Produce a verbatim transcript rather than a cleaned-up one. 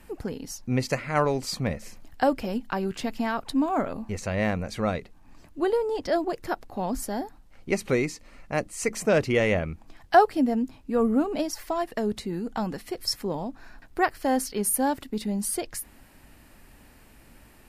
Please. Mister Harold Smith. OK, are you checking out tomorrow? Yes, I am, that's right. Will you need a wake-up call, sir? Yes, please, at six thirty a m OK, then, your room is five oh two on the fifth floor. Breakfast is served between six...